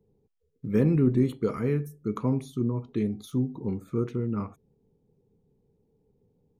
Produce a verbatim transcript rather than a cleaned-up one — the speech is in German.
Wenn du dich beeilst, bekommst du noch den Zug um Viertel nach